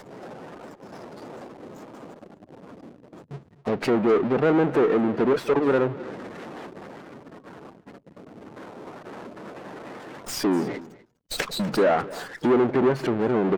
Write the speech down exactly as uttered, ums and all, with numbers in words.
Ok, yo, yo realmente el Imperio Stormguard, sí, ya. Y el Imperio Stormguard, ¿dónde